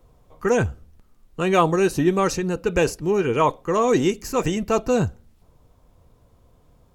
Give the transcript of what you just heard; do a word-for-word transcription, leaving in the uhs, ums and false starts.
Rakle. Den gamle symaskinen etter bestemor. Rakla og gikk så fint dette.